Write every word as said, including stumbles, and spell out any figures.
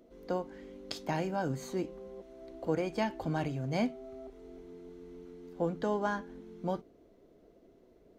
と期待は薄い。これじゃ困るよね。本当はもっ